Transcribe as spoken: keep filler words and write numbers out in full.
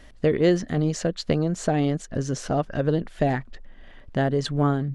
there is any such thing in science as a self-evident fact, that is one